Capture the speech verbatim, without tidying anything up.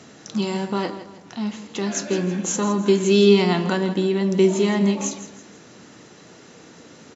Yeah, but I've just been so busy and I'm gonna be even busier next